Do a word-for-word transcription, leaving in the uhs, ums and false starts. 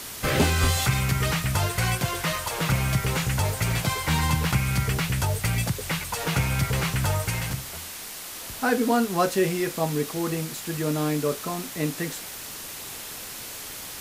Hi everyone, Vache here from recording studio nine dot com, and thanks